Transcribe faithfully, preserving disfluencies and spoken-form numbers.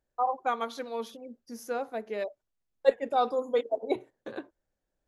Faire marcher mon chien et tout ça, fait que peut-être que tantôt je vais y aller.